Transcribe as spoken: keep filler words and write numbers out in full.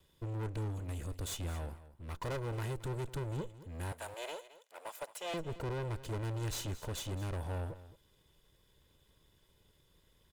mũndũ na ihoto ciao makoragwo mahetwo gĩtũmi na thamiri na mabatie gũkorwo makĩonania ciĩko ciĩna roho